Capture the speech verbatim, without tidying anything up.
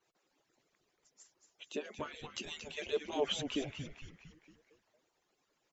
Где мои деньги, Лебовский?